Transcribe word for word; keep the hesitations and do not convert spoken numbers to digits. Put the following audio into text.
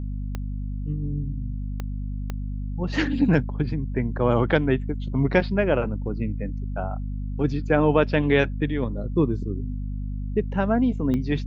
うん。おしゃれな個人店かはわかんないですけど、ちょっと昔ながらの個人店とか、おじちゃんおばちゃんがやってるような、そうです、そうです。で、たまにその移住し